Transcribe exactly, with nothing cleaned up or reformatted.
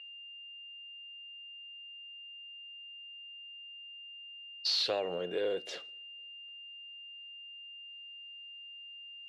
Sarmaydı, evet.